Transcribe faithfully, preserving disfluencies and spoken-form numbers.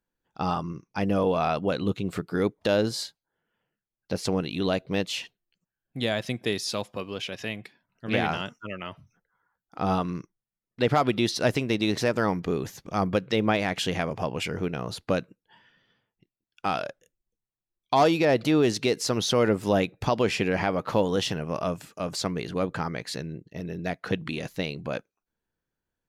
Um, I know uh, what Looking for Group does. That's the one that you like, Mitch. Yeah, I think they self-publish, I think. Or maybe yeah. not. I don't know. Um, they probably do. I think they do because they have their own booth. Um, but they might actually have a publisher. Who knows? But uh, all you got to do is get some sort of like publisher to have a coalition of of, of somebody's webcomics. And, and then that could be a thing. But